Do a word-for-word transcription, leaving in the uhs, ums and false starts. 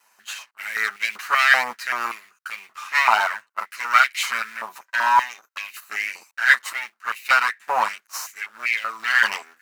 which I have been trying to compile a collection of all of the actual prophetic points that we are learning